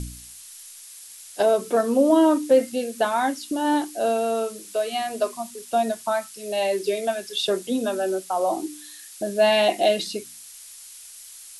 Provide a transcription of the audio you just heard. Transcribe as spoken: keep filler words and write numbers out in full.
Ë, për mua pesë vjet e të ardhshme ë do jenë do konsistojnë në faktin e zgjerimeve të shërbimeve në sallon dhe e shik